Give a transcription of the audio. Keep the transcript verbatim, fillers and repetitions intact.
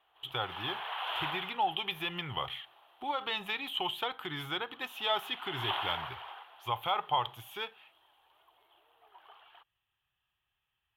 gösterdiği tedirgin olduğu bir zemin var. Bu ve benzeri sosyal krizlere bir de siyasi kriz eklendi. Zafer Partisi